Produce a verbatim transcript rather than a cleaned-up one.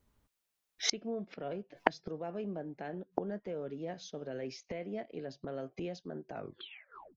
Sigmund Freud es trobava inventant una teoria sobre la histèria i les malalties mentals.